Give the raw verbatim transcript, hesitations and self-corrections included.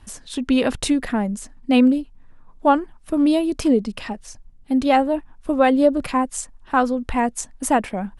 should be of two kinds, namely, one for mere utility cats, and the other for valuable cats, household pets, et cetera.